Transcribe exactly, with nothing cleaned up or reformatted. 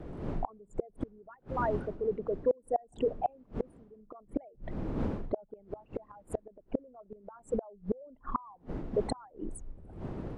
on the steps to revitalize the political process to end the Syrian conflict. Turkey and Russia have said that the killing of the ambassador won't harm the ties.